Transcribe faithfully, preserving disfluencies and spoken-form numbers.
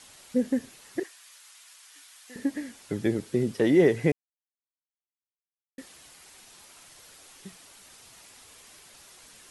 Fifty fifty चाहिए।